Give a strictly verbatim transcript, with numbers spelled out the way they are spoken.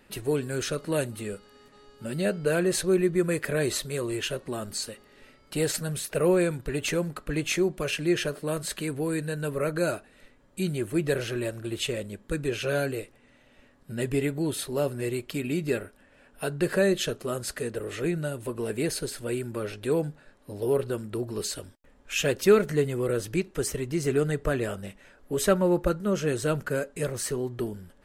вольную Шотландию, но не отдали свой любимый край смелые шотландцы. Тесным строем, плечом к плечу пошли шотландские воины на врага, и не выдержали англичане, побежали. На берегу славной реки Лидер отдыхает шотландская дружина во главе со своим вождем, лордом Дугласом. Шатер для него разбит посреди зеленой поляны, у самого подножия замка Эрсилдун.